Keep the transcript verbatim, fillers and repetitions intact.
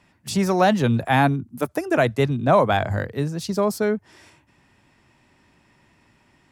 She's a legend. And the thing that I didn't know about her is that she's also